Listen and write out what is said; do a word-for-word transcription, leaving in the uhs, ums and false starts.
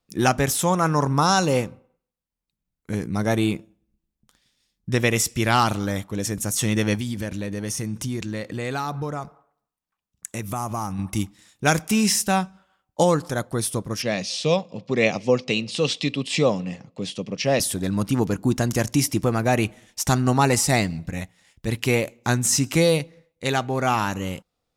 la persona normale eh, magari deve respirarle, quelle sensazioni deve viverle, deve sentirle, le elabora e va avanti. L'artista, oltre a questo processo, oppure a volte in sostituzione a questo processo, ed è il motivo per cui tanti artisti poi magari stanno male sempre, perché anziché elaborare